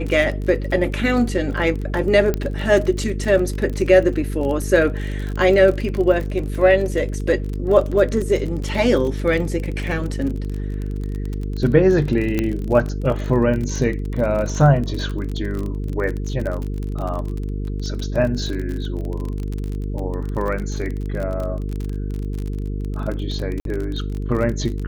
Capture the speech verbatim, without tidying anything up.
get, but an accountant, I've, I've never p- heard the two terms put together before. So I know people work in forensics, but what, what does it entail, forensic accountant? So basically what a forensic uh, scientist would do with, you know, um, substances or or forensic, uh, how do you say, those forensic